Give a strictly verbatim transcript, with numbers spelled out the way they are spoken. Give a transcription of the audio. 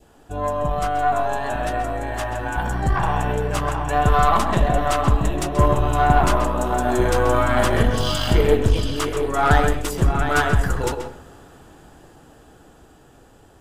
You're shaking me right to my core.